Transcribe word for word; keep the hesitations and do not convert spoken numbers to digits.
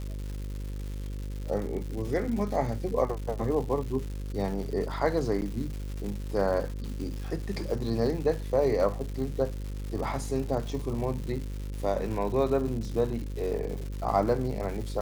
وغير المتعة هتبقى رهيبة برضو. يعني حاجة زي دي، انت حتة الادرينالين ده كفاية، او حتة ان انت تبقى حاسس ان انت هتشوف الموت دي. فالموضوع ده بالنسبة لي آه، عالمي. انا نفسي